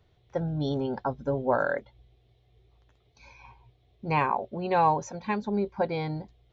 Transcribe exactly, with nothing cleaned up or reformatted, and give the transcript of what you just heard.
the meaning of the word. Now, we know sometimes when we put in